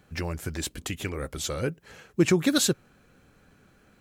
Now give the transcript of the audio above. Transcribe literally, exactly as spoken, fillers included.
joined for this particular episode, which will give us a